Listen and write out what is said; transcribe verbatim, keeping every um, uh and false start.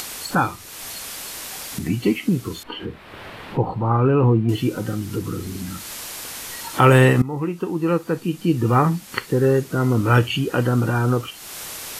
Tak, výtečný postřeh, pochválil ho Jiří Adam z Dobrovína. Ale mohli to udělat taky ti dva, které tam mladší Adam ráno